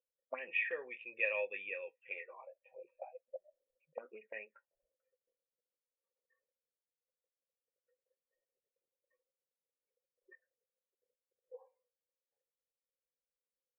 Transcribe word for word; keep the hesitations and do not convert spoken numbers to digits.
I'm sure we can get all the yellow paint on it in twenty-five minutes. Don't you think?